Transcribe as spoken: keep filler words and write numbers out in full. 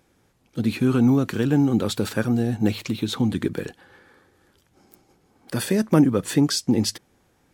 und ich höre nur Grillen und aus der Ferne nächtliches Hundegebell. Da fährt man über Pfingsten ins